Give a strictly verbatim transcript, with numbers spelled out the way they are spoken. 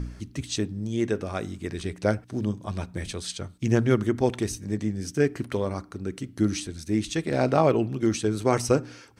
gittikçe niye de daha iyi gelecekler, bunu anlatmaya çalışacağım. İnanıyorum ki podcast'i dinlediğinizde kriptolar hakkındaki görüşleriniz değişecek. Eğer daha var olumlu görüşleriniz varsa